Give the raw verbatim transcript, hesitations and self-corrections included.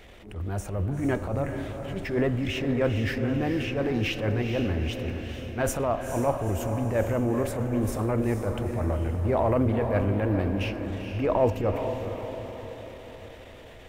Mesela bugüne kadar hiç öyle bir şey ya düşünülmemiş ya da işlerine gelmemiştir. Mesela Allah korusun bir deprem olursa bu insanlar nerede toparlanır? Bir alan bile belirlenmemiş, bir altyapı